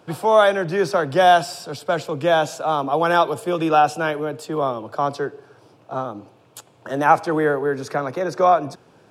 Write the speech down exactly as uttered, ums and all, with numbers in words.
Before I introduce our guests, our special guests, um, I went out with Fieldy last night. We went to um, a concert, um, and after we were, we were just kind of like, hey, let's go out and